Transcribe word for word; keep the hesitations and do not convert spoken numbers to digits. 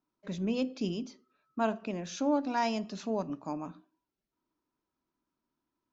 Efkes mear tiid, mar it kin in soad lijen tefoaren komme.